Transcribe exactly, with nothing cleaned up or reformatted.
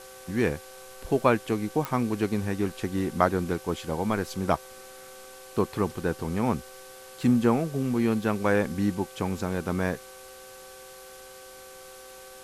위해 포괄적이고 항구적인 해결책이 마련될 것이라고 말했습니다. 또 트럼프 대통령은 김정은 국무위원장과의 미북 정상회담에